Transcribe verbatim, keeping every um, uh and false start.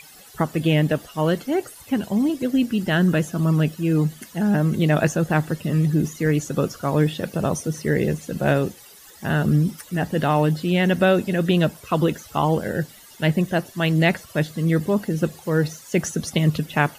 propaganda politics can only really be done by someone like you, um, you know, a South African who's serious about scholarship, but also serious about um, methodology and about, you know, being a public scholar. And I think that's my next question. Your book is, of course, six substantive chapters